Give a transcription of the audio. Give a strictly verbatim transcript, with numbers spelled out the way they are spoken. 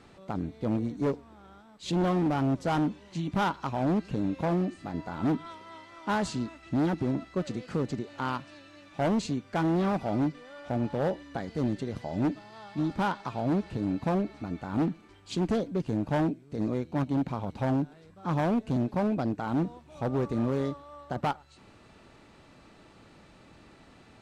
淡中医药，新浪网站只拍阿红健康漫谈。阿是名旁，搁一个靠一个阿，红是公鸟红，红图大顶的这个红。二拍阿红健康漫谈，身体要健康，电话赶紧拍互通。阿红健康漫谈，服务电话台北